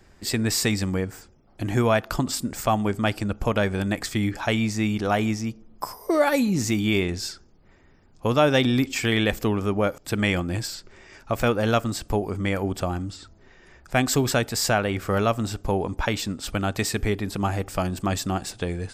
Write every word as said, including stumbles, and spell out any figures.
in this season with, and who I had constant fun with making the pod over the next few hazy, lazy, crazy years. Although they literally left all of the work to me on this, I felt their love and support of me at all times. Thanks also to Sally for her love and support and patience when I disappeared into my headphones most nights to do this.